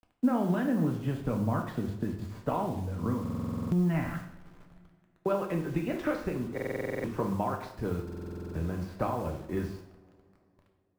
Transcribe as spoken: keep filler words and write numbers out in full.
No, Lenin was just a Marxist. It's Stalin that ruined him. Nah. Well, and the interesting uh, from Marx to and then Stalin is